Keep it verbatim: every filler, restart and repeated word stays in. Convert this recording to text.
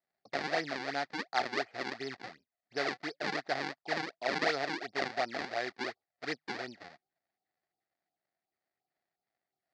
तपाईँलाई नमुनाकी आदेशहरू दिन्छन्, जबकि अहिले चाहिँ कुनै औषधहरू उपलब्ध नभएको मृत्यु हुन्छ।